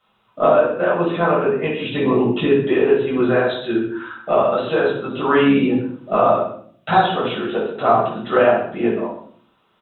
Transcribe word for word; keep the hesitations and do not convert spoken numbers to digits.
Uh, that was kind of an interesting little tidbit as he was asked to uh, assess the three uh, pass rushers at the top of the draft, being